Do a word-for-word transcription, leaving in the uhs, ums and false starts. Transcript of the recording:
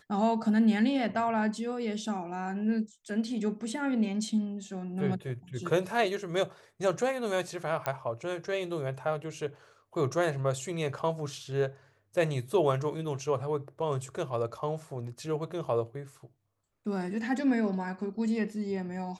然后可能年龄也到了，肌肉也少了，那整体就不像于年轻的时候那么对对对，直。可能他也就是没有，你像专业运动员其实反而还好，专业专业运动员他就是会有专业什么训练康复师，在你做完这种运动之后，他会帮你去更好的康复，你肌肉会更好的恢复。对，就他就没有嘛，可估计也自己也没有